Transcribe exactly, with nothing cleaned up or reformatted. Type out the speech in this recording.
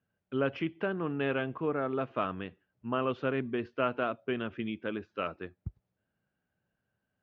La città non era ancora alla fame, ma lo sarebbe stata appena finita l'estate.